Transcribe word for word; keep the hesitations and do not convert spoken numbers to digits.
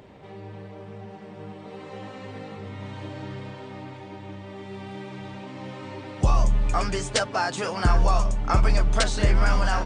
I'm a big step, I drip when I walk. I'm bringing pressure, they run when I